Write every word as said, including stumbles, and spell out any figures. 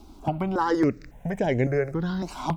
ผมเป็นลาหยุดไม่จ่ายเงินเดือนก็ได้ครับ